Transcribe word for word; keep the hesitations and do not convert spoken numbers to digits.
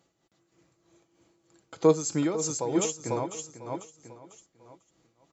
Кто засмеется, получит пинок.